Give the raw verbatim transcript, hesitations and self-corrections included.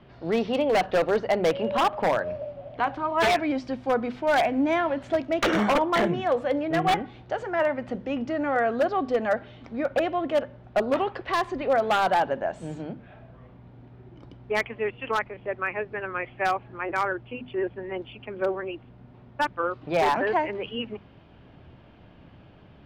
Reheating leftovers and making popcorn. That's all I ever used it for before, and now it's like making all my meals. And you know mm-hmm. what? It doesn't matter if it's a big dinner or a little dinner, you're able to get a little capacity or a lot out of this. Mm-hmm. Yeah, because there's just, like I said, my husband and myself, and my daughter teaches, and then she comes over and eats supper yeah. with okay. us in the evening.